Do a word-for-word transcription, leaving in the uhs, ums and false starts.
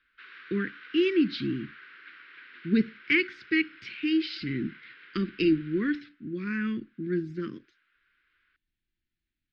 or energy with expectation of a worthwhile result.